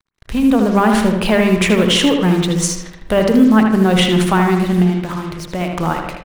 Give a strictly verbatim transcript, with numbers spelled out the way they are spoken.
Pinned on the rifle carrying true at short ranges, but I didn't like the notion of firing at a man behind his back like.